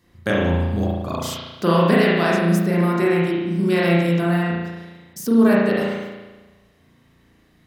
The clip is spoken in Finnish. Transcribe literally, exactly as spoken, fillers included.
pellon muokkaus. Tuo vedenpaisumisteema on tietenkin mielenkiintoinen. Suuret